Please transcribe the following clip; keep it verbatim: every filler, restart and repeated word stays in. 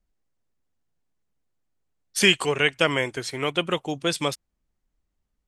Sí, correctamente. Si no te preocupes, más